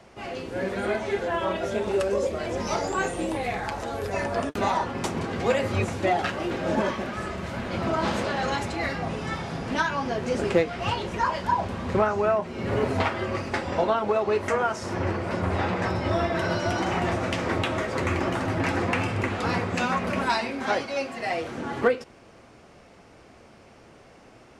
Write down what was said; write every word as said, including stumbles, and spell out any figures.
What have you bet? Last year. Not on the Disney. Okay. Come on, Will. Hold on, Will. Wait for us. Hi, welcome home. How are you doing today? Great.